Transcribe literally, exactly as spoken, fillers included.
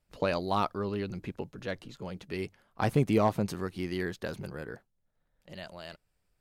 play a lot earlier than people project he's going to be. I think the offensive rookie of the year is Desmond Ridder in Atlanta.